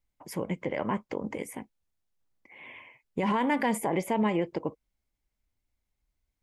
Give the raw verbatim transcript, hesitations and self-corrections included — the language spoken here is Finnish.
suunnittelee omat tuntinsa. Ja Hannan kanssa oli sama juttu, kun